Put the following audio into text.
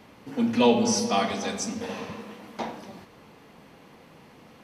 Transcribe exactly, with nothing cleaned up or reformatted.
und Glaubensfrage setzen.